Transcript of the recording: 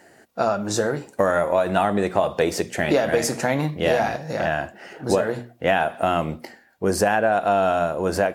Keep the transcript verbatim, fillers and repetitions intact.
Uh, Missouri. Or well, in the Army, they call it basic training. Yeah, right? basic training. Yeah, yeah. yeah. yeah. Missouri. What, yeah. Um, was that a, uh, was that